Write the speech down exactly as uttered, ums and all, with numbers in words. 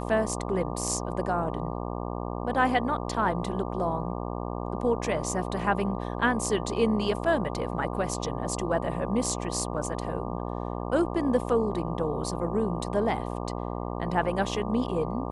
first glimpse of the garden. But I had not time to look long. The portress, after having answered in the affirmative my question as to whether her mistress was at home, opened the folding doors of a room to the left, and having ushered me in,